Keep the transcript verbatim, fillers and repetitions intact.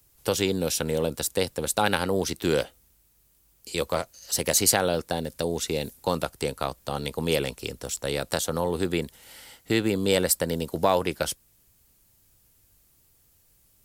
tosi innoissani olen tästä tehtävästä. Ainahan uusi työ, joka sekä sisällöltään että uusien kontaktien kautta on niin kuin mielenkiintoista. Ja tässä on ollut hyvin, hyvin mielestäni niin kuin vauhdikas